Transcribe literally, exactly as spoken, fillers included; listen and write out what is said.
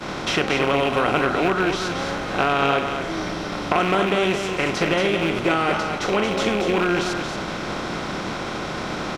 shipping well over one hundred orders uh, on Mondays, and today we've got twenty-two orders